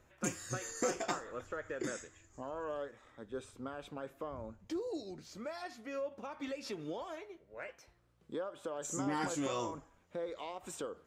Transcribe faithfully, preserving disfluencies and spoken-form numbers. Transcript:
Psych, psych, psych. Alright, let's track that message. Alright, I just smashed my phone. Dude, Smashville, population one? What? Yep, so I smashed Smashville. my phone. Hey, officer,